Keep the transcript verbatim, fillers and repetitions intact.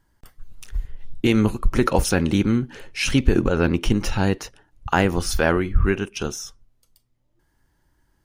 Im Rückblick auf sein Leben schrieb er über seine Kindheit: "I was very religious".